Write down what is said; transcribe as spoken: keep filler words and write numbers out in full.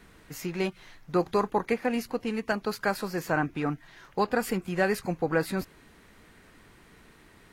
Decirle, doctor, ¿por qué Jalisco tiene tantos casos de sarampión? Otras entidades con población